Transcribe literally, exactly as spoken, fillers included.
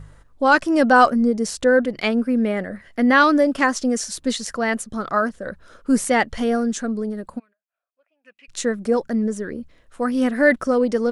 walking about in a disturbed and angry manner, and now and then casting a suspicious glance upon Arthur, who sat pale and trembling in a corner, looking the picture of guilt and misery, for he had heard Chloe deliver